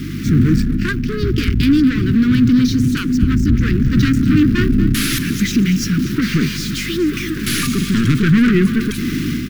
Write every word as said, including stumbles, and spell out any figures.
How can you get any one of nine delicious subs plus a drink for just three pounds? Officially made some. Quickly. Drink. How are you?